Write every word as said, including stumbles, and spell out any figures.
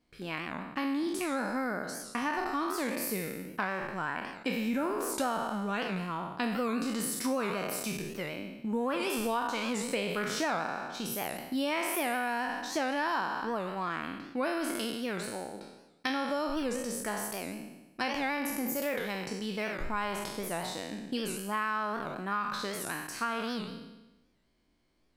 Piano. I need to rehearse. I have a concert soon, I replied. If you don't stop right now, I'm going to destroy that stupid thing. Roy is watching his favorite show, she said. Yeah, Sarah, shut up, Roy whined. Roy was eight years old, and although he was disgusting, my parents considered him to be their prized possession. He was loud, obnoxious, untidy,